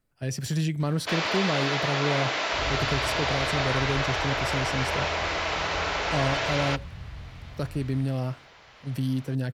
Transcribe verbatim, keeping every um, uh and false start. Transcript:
A jestli přihlíží k manuskriptu, mají opravuje tu kritickou práci nebo revidujení češtiny, to si nejsem jistý. Ale taky by měla vyjít v nějaké